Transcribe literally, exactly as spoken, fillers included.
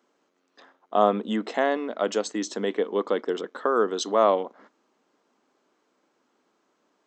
Um, you can adjust these to make it look like there's a curve as well.